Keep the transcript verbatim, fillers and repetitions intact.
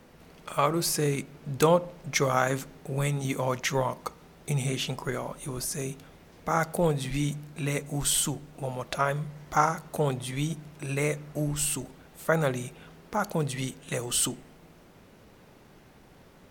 How to say don't drive when you are drunk in Haitian Creole? You will say pas conduire les ou sous. One more time. Pas conduire les ou sous. Finally, pas conduire les ou sous.